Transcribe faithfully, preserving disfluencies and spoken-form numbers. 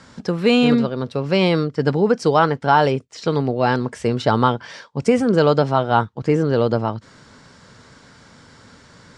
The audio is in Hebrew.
טובים. הדברים הטובים, תדברו בצורה ניטרלית. יש לנו מרואיין מקסים שאמר, אוטיזם זה לא דבר רע, אוטיזם זה לא דבר